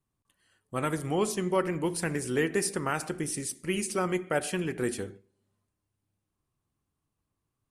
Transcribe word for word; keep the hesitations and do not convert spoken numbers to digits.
One of his most important books and his latest masterpiece is Pre-Islamic Persian Literature.